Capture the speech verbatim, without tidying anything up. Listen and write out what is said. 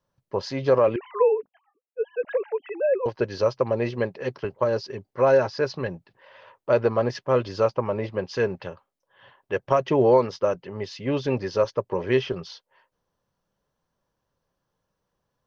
Procedurally, of the Disaster Management Act requires a prior assessment by the Municipal Disaster Management Center. The party warns that misusing disaster provisions